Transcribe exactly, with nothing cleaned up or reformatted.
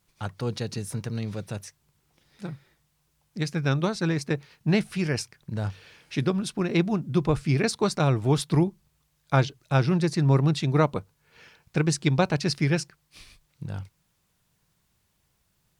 a tot ceea ce suntem noi învățați. Da. Este de îndoasele, este nefiresc. Da. Și Domnul spune, ei bun, după firescul ăsta al vostru, aj- ajungeți în mormânt și în groapă. Trebuie schimbat acest firesc. Da.